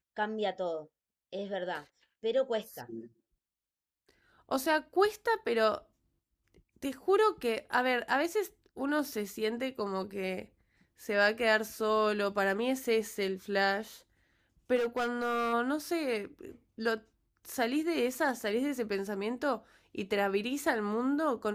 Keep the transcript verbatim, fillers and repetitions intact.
cambia todo, es verdad, pero cuesta. Sí. O sea, cuesta, pero te juro que, a ver, a veces uno se siente como que se va a quedar solo, para mí ese es el flash, pero cuando, no sé, lo salís de esa, salís de ese pensamiento y te abrís al mundo,